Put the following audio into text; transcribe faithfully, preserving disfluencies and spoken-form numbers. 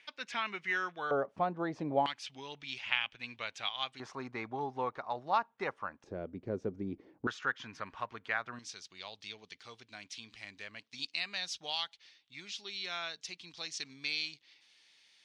the time of year where fundraising walks will be happening, but uh, obviously they will look a lot different uh, because of the restrictions on public gatherings as we all deal with the covid nineteen pandemic. The M S Walk usually uh, taking place in May